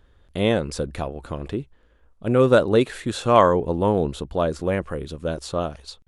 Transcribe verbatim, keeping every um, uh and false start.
"And," said Cavalcanti, "I know that Lake Fusaro alone supplies lampreys of that size."